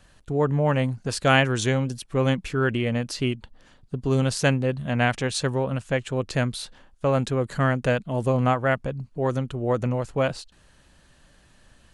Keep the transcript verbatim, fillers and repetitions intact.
Toward morning, the sky had resumed its brilliant purity and its heat. The balloon ascended, and after several ineffectual attempts, fell into a current that, although not rapid, bore them toward the northwest.